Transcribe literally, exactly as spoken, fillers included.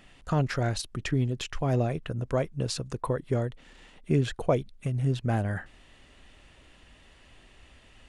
contrast between its twilight and the brightness of the courtyard is quite in his manner.